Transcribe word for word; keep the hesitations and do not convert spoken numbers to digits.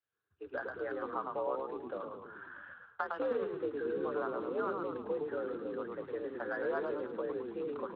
italiano Japón, ayer estuvimos reunión de encuentro de negociaciones salariales de poderes cívicos